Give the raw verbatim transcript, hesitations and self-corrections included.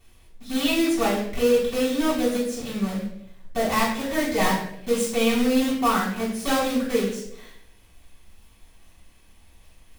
He and his wife paid occasional visits to England, but after her death, his family and farm had so increased